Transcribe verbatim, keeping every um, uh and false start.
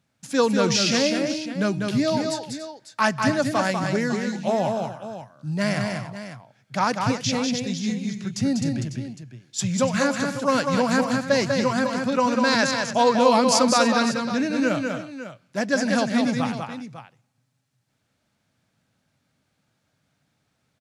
Feel no shame, no guilt, identifying where you are now. God can't change the you you pretend to be. So you don't have to front. You don't have to fake. You don't have to put on a mask. Oh, no, I'm somebody. No, no, no, no, no. That doesn't help anybody.